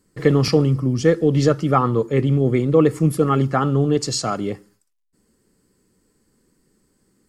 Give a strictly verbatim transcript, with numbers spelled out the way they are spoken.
che non sono incluse o disattivando e rimuovendo le funzionalità non necessarie.